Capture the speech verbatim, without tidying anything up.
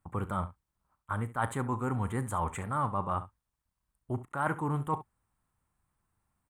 वापरतां आनी ताचे बगर म्हजें जावचें ना बाबा. उपकार करून तो